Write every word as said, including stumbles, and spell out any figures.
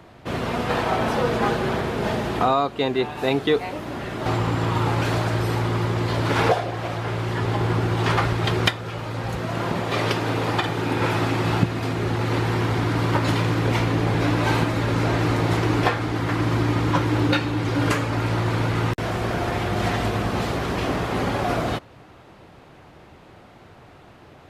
Oke, Andi, thank you.